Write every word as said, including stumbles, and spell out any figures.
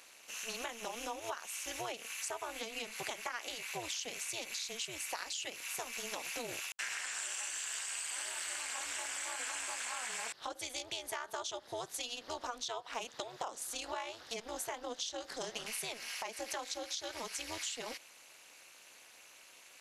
弥漫浓浓瓦斯味，消防人员不敢大意，过水线持续洒水降低浓度。好几间店家遭受波及，路旁招牌东倒西歪，沿路散落车壳零件，白色轿车车头几乎全